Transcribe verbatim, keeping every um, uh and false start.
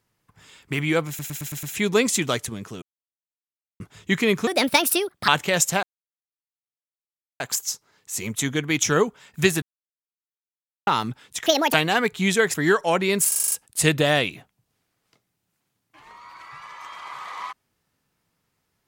Maybe you have a, f- f- f- a few links you'd like to include. You can include them thanks to podcast texts. Seem too good to be true? Visit to create a more dynamic user experience for your audience today.